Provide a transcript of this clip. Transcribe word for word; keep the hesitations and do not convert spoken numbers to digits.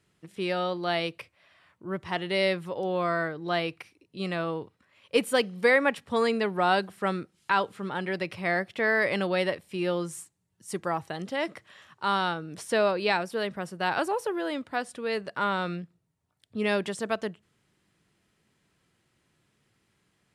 feel like repetitive or like, you know, it's like very much pulling the rug from out from under the character in a way that feels super authentic. Um, so yeah, I was really impressed with that. I was also really impressed with, um, you know, just about the